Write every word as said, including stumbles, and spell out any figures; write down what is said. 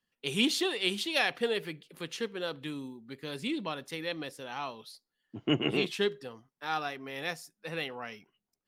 He should he should got a penalty for, for tripping up dude because he was about to take that mess to the house. He tripped him. I like, man, that's that ain't right.